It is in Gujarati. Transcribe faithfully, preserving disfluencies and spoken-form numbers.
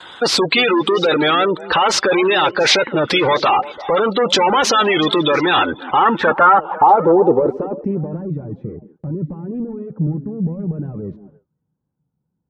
સૂકી ઋતુ દરમિયાન ખાસ કરીને આકર્ષક નથી હોતા, પરંતુ ચોમાસાની ઋતુ દરમિયાન આમ છતાં આ ધોધ વરસાદથી ભરાઈ જાય છે અને પાણીનું એક મોટું બળ બનાવે છે.